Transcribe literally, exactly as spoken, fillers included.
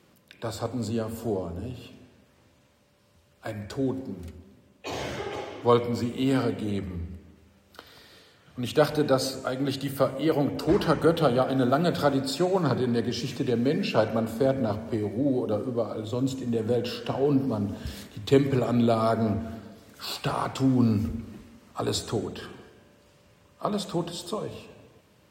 Das hatten sie ja vor, nicht? Einen Toten wollten sie Ehre geben. Und ich dachte, dass eigentlich die Verehrung toter Götter ja eine lange Tradition hat in der Geschichte der Menschheit. Man fährt nach Peru oder überall sonst in der Welt, staunt man die Tempelanlagen, Statuen, alles tot. Alles totes Zeug.